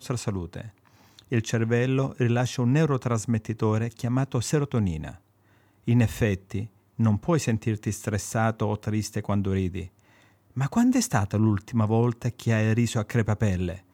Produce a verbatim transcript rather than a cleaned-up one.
nostra salute. Il cervello rilascia un neurotrasmettitore chiamato serotonina. In effetti, non puoi sentirti stressato o triste quando ridi. Ma quando è stata l'ultima volta che hai riso a crepapelle?